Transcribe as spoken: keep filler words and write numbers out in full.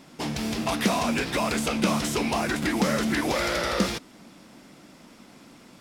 A con and goddess undocked, so miners beware, beware.